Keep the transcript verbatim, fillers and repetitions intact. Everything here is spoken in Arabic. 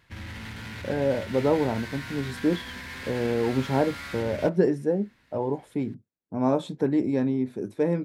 آه بدور على مكان في ماجستير، آه ومش عارف آه أبدأ إزاي أو أروح فين. أنا ما أعرفش أنت ليه يعني ف فاهم